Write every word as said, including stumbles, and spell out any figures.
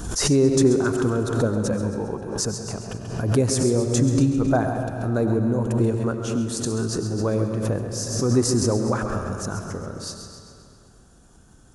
It's here too aftermost guns overboard, said the captain. I guess we are too deep abaft, and they would not be of much use to us in the way of defence, for this is a whapper that's after us.